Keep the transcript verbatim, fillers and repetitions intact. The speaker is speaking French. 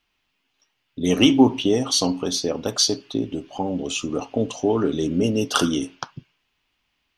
Les Ribeaupierre s'empressèrent d'accepter de prendre sous leur contrôle les Ménétrier.